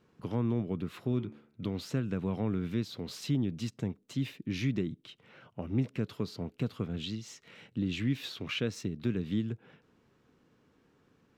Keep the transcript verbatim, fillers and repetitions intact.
Grand nombre de fraudes, dont celle d'avoir enlevé son signe distinctif judaïque. En mille quatre cent quatre-vingt-dix, les Juifs sont chassés de la ville.